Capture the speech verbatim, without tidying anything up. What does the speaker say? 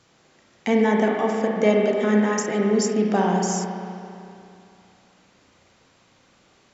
Another offered them bananas and muesli bars.